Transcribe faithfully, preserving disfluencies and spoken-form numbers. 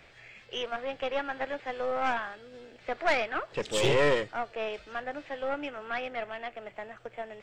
Y más bien quería mandarle un saludo a... ¿Se puede, no? Se puede. Ok, mandar un saludo a mi mamá y a mi hermana que me están escuchando en